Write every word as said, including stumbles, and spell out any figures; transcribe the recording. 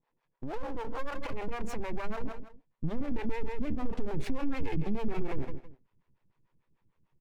wonde ɗoone e nder Sénégal yimɓe ɓe ɓe heɓintono feewde e diine men